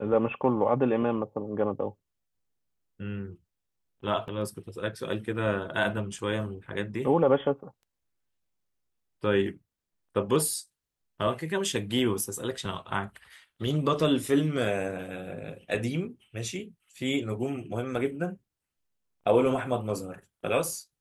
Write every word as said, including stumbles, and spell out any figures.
لا مش كله، عادل امام مثلا جامد قوي. مم. لا خلاص، كنت أسألك سؤال كده أقدم شوية من الحاجات دي. قول يا باشا اسأل. طيب. طب بص، هو كده كده مش هتجيبه، بس هسألك عشان أوقعك. مين بطل فيلم آه، قديم ماشي فيه نجوم مهمة جدا، أولهم أحمد مظهر؟ خلاص.